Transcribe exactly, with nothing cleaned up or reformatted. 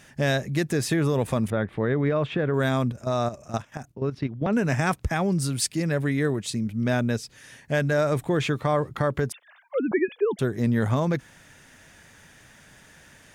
Uh, get this. Here's a little fun fact for you. We all shed around, uh, a ha- let's see, one and a half pounds of skin every year, which seems madness. And, uh, of course, your car- carpets are the biggest filter in your home.